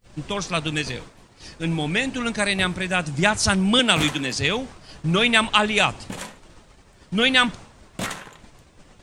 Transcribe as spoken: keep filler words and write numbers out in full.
întors la Dumnezeu. În momentul în care ne-am predat viața în mâna lui Dumnezeu, noi ne-am aliat. Noi ne-am